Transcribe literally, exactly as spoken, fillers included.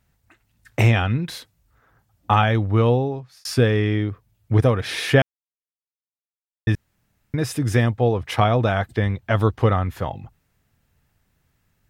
And I will say, without a shadow, is the finest example of child acting ever put on film.